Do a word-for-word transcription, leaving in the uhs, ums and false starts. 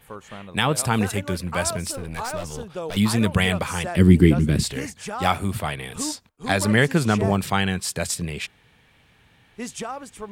Now it's time to take those investments to the next level by using the brand behind every great investor, Yahoo Finance, as America's number one finance destination. His job is to